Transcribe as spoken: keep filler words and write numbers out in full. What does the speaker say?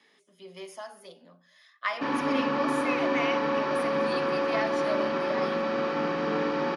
viver sozinho. Aí eu me inspirei em você, né? Porque você vive viajando e aí